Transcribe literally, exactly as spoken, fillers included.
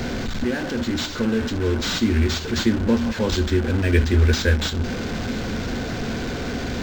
The Entities College World Series received both positive and negative reception.